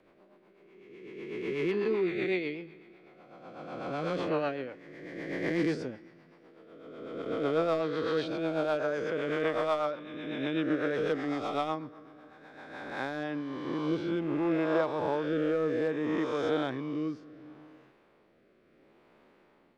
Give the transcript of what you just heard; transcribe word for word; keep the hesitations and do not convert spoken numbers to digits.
And Muslims ruled India for thousand years, they had eighty percent are Hindus.